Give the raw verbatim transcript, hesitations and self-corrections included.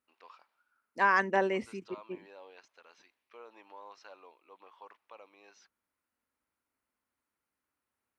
antoja. Ándale, Entonces, sí, sí, toda mi sí. vida voy a estar así, pero ni modo, o sea, lo lo mejor para mí es